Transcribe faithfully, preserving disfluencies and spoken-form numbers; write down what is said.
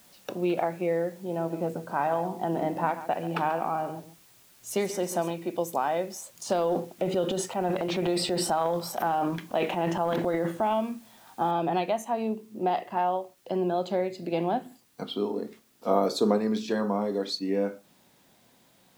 we are here, you know, because of Kyle and the impact that he had on seriously so many people's lives. So if you'll just kind of introduce yourselves, um, like kind of tell like where you're from, um, and I guess how you met Kyle in the military to begin with. Absolutely. Uh, so my name is Jeremiah Garcia.